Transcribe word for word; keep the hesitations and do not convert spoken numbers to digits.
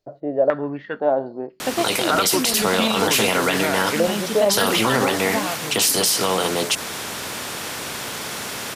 যারা ভবিষ্যতে আসবে like a basic tutorial. I'm going to show you how to render now. So if you want to render just this little image